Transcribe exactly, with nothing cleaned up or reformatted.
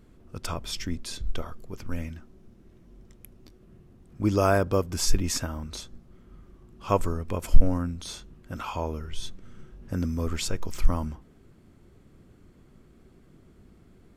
atop streets dark with rain. We lie above the city sounds, hover above horns and hollers and the motorcycle thrum.